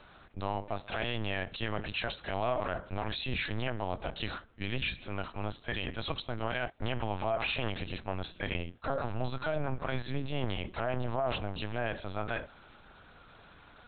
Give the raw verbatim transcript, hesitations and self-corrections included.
До построения Киево-Печерской лавры на Руси еще не было таких величественных монастырей. Да, собственно говоря, не было вообще никаких монастырей. Как в музыкальном произведении, крайне важным является задать